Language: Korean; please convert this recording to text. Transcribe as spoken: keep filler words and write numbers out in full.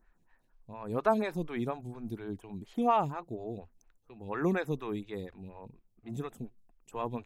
어, 여당에서도 이런 부분들을 좀 희화하고 뭐 언론에서도 이게 뭐 민주노총 조합은